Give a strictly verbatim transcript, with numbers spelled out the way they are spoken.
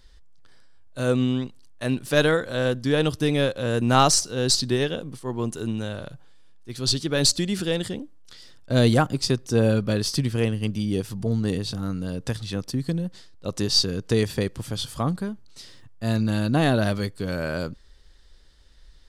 Um, en verder, uh, doe jij nog dingen uh, naast uh, studeren? Bijvoorbeeld, een, uh, ik wil, zit je bij een studievereniging? Uh, ja, ik zit uh, bij de studievereniging die uh, verbonden is aan uh, technische natuurkunde. Dat is uh, T F V Professor Franke. En uh, nou ja, daar heb ik... Uh,